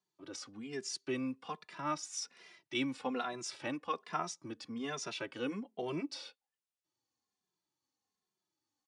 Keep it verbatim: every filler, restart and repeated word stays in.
des Wheelspin Podcasts, dem Formel eins Fan Podcast mit mir, Sascha Grimm und